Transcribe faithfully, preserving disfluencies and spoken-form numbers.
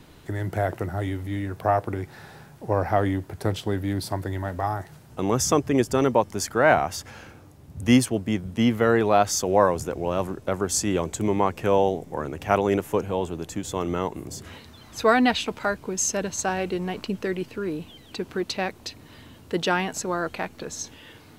an impact on how you view your property or how you potentially view something you might buy. Unless something is done about this grass, these will be the very last saguaros that we'll ever, ever see on Tumamoc Hill or in the Catalina foothills or the Tucson Mountains. Saguaro National Park was set aside in nineteen thirty-three to protect the giant saguaro cactus.